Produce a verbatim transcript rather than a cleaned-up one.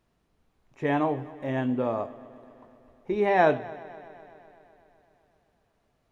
channel, and uh, he had